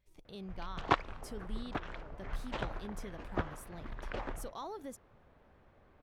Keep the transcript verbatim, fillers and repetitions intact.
in God to lead the people into the promised land. So all of this